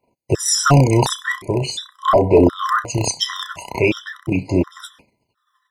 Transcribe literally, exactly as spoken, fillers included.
The Sun newspapers are the largest paid weekly